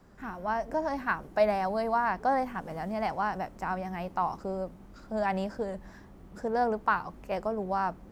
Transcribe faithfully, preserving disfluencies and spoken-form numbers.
ถามว่าก็เคยถามไปแล้วเว้ยว่าก็เลยถามไปแล้วเนี่ยแหละว่าแบบจะเอายังไงต่อคือคืออันนี้คือคือเลิกหรือเปล่าแกก็รู้ว่า